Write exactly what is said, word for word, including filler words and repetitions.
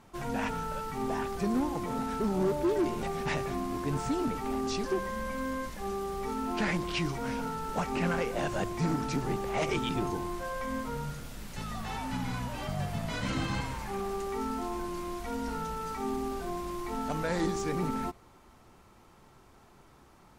Back, back to normal. Whoopee. You can see me, can't you? Thank you. What can I ever do to repay you? Amazing.